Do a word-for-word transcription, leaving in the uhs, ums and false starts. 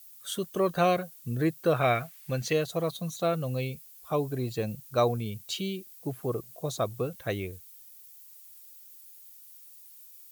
सूत्रधार नृत्यहा मोनसे सरासनस्रा नङै फावगिरिजों गावनि थि गुफुर खसाब्बो थायो।